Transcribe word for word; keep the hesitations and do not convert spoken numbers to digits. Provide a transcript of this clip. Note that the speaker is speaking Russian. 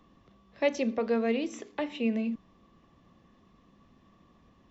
хотим поговорить с афиной